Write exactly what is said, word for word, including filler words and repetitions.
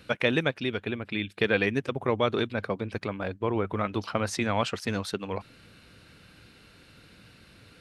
بكلمك ليه بكلمك ليه كده؟ لان انت بكره وبعده ابنك او بنتك لما يكبروا ويكون عندهم خمس سنين او عشر سنين او سن مراهقه.